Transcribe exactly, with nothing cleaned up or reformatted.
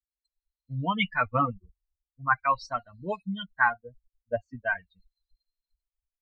Um homem cavando uma calçada movimentada da cidade.